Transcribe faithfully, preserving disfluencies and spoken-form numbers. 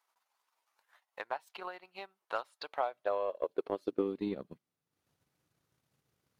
Emasculating him thus deprived Noah of the possibility of a